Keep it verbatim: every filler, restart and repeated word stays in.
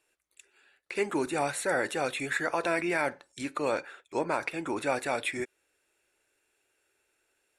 天主教塞尔教区是澳大利亚一个罗马天主教教区。